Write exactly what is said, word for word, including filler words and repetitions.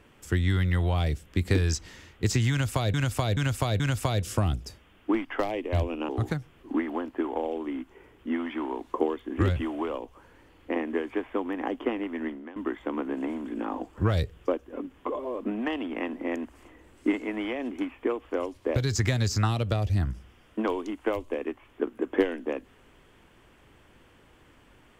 for you and your wife, because it's a unified, unified, unified, unified front. We tried, Alan. Okay. We went through all the usual courses, right, if you will. And there's just so many. I can't even remember some of the names now. Right. But uh, many. And, and in the end, he still felt that... But it's, again, it's not about him. No, he felt that it's the, the parent that